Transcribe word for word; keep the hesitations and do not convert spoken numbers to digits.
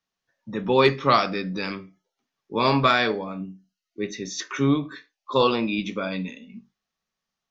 The boy prodded them, one by one, with his crook, calling each by name.